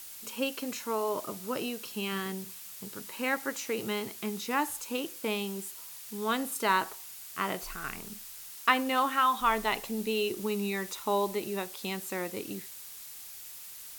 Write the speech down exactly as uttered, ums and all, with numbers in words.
take control of what you can and prepare for treatment and just take things one step at a time. I know how hard that can be when you're told that you have cancer, that you